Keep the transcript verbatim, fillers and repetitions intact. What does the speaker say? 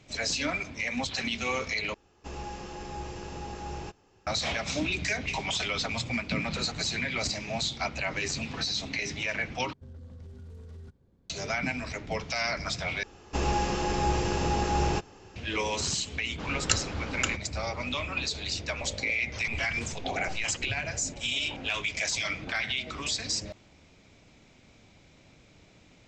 Hemos tenido el en la pública, como se los hemos comentado en otras ocasiones, lo hacemos a través de un proceso que es vía report. La ciudadana nos reporta nuestra red los vehículos que se encuentran en estado de abandono, les solicitamos que tengan fotografías claras y la ubicación, calle y cruces.